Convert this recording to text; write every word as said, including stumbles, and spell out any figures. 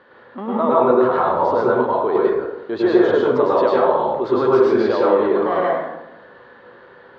嗯、那我们的糖哦是很宝贵的，有些人睡不着觉哦，不是会吃宵夜吗？